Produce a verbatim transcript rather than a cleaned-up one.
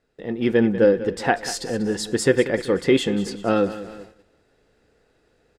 and even the, the text and the specific exhortations of